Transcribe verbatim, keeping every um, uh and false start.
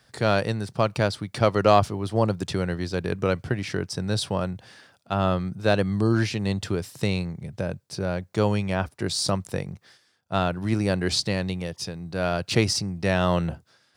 Uh, in this podcast, we covered off, it was one of the two interviews I did, but I'm pretty sure it's in this one, um, that immersion into a thing, that uh, going after something, uh, really understanding it and uh, chasing down